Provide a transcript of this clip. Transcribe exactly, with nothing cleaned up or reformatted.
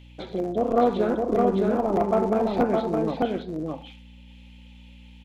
L'esplendor roja il·luminava la part baixa dels ninots.